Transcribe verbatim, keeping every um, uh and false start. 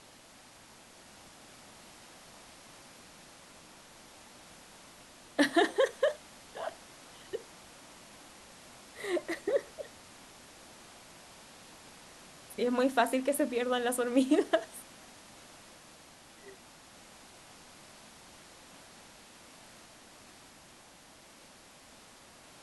Sí, es muy fácil que se pierdan las hormigas.